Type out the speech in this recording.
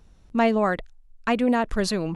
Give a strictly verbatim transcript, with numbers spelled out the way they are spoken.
My lord, I do not presume,